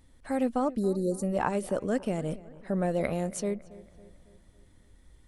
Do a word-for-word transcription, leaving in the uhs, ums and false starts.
"Part of all beauty is in the eyes that look at it," her mother answered.